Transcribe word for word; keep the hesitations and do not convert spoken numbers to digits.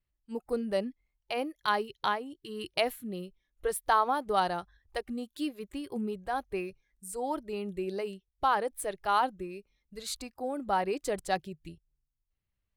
Mukundan N I I A F ਨੇ ਪ੍ਰਸਤਾਵਾਂ ਦੁਆਰਾ ਤਕਨੀਕੀ ਵਿੱਤੀ ਉਮੀਦਾਂ ਤੇ ਜ਼ੋਰ ਦੇਣ ਦੇ ਲਈ ਭਾਰਤ ਸਰਕਾਰ ਦੇ ਦ੍ਰਿਸ਼ਟੀਕੋਣ ਬਾਰੇ ਚਰਚਾ ਕੀਤੀ।